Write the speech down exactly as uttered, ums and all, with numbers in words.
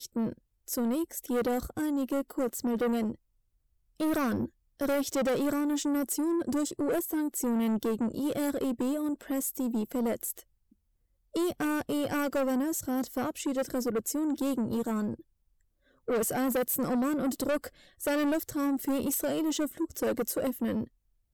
Zunächst jedoch einige Kurzmeldungen. Iran. Rechte der iranischen Nation durch U S-Sanktionen gegen I R I B und Press T V verletzt. I A E A-Gouverneursrat verabschiedet Resolution gegen Iran. U S A setzen Oman unter Druck, seinen Luftraum für israelische Flugzeuge zu öffnen.